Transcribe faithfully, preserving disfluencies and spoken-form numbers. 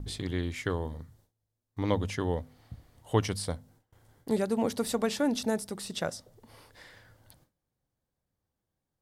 или еще много чего хочется? Ну, я думаю, что все большое начинается только сейчас.